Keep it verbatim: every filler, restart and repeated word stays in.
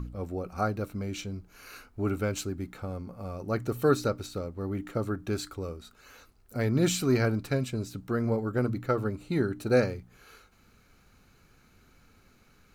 of what high definition would eventually become, uh, like the first episode where we covered disclose. I initially had intentions to bring what we're going to be covering here today